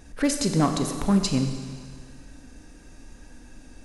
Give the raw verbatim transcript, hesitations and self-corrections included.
Chris did not disappoint him.